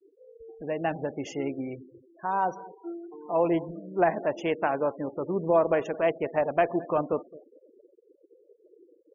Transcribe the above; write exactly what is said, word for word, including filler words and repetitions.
Ez egy nemzetiségi ház, ahol így lehetett sétálgatni ott az udvarba, és akkor egy-két helyre bekukkantott.